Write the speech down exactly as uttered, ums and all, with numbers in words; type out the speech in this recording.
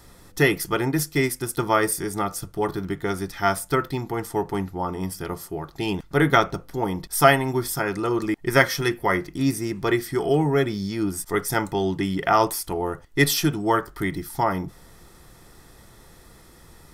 takes. But in this case, this device is not supported because it has thirteen point four point one instead of fourteen. But you got the point. Signing with Sideloadly is actually quite easy, but if you already use, for example, the Alt Store, it should work pretty fine.